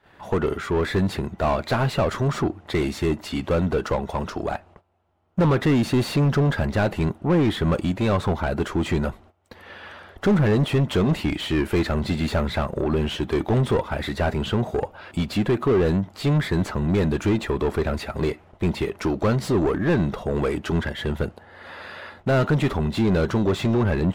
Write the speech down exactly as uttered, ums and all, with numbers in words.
或者说申请到扎孝充数这一些极端的状况除外。那么这一些新中产家庭为什么一定要送孩子出去呢？中产人群整体是非常积极向上，无论是对工作还是家庭生活，以及对个人精神层面的追求都非常强烈，并且主观自我认同为中产身份。那根据统计呢，中国新中产人